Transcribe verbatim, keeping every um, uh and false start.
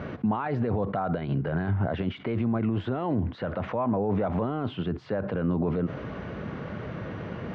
mais derrotada ainda, né? A gente teve uma ilusão, de certa forma, houve avanços, etcétera, no governo